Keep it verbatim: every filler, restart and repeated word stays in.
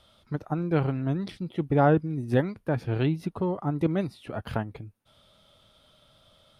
mit anderen Menschen zu bleiben, senkt das Risiko, an Demenz zu erkranken.